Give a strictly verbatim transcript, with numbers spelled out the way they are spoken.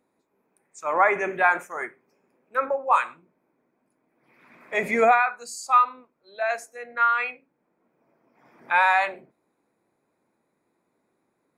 So I'll write them down for you. Number one, if you have the sum less than nine and